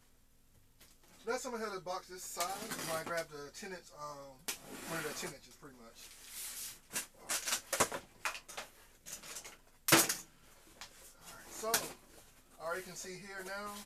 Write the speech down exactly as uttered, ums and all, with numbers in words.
So that's how I had this box this size. When I grabbed the ten inch, um, one of the ten inches pretty much. Alright, so I already can see here now